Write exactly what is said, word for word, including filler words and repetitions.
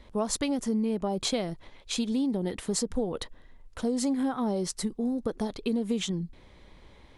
Grasping at a nearby chair, she leaned on it for support, closing her eyes to all but that inner vision.